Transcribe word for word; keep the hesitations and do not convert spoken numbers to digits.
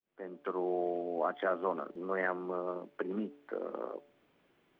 pentru acea zonă. Noi am primit